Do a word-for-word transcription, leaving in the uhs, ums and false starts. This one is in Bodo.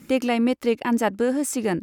देग्लाय मेट्रिक आनजादबो होसिगोन।